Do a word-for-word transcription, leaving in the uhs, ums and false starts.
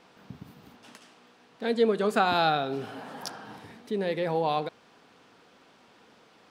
弟兄姊妹早晨，天氣幾好啊！